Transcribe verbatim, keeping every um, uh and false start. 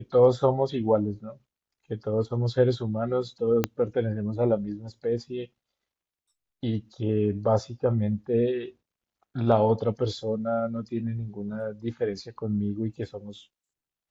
que todos somos iguales, ¿no? Que todos somos seres humanos, todos pertenecemos a la misma especie y que básicamente la otra persona no tiene ninguna diferencia conmigo y que somos